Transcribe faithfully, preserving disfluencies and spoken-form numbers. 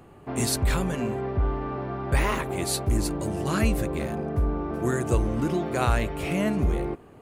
is coming back, is, is alive again, where the little guy can win.